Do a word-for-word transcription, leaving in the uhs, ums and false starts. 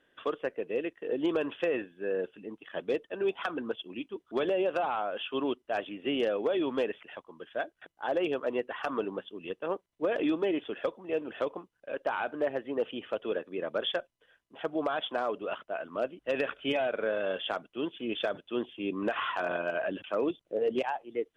فرصة كذلك لمن فاز في الانتخابات أنه يتحمل مسؤوليته ولا يضع شروط تعجيزية ويمارس الحكم بالفعل. عليهم أن يتحملوا مسؤوليتهم ويمارسوا الحكم، لأن الحكم تعبنا هزينا فيه فاتورة كبيرة برشا، نحبوا ما عادش نعاودوا أخطاء الماضي. هذا اختيار الشعب التونسي، الشعب التونسي منح الفوز لعائلات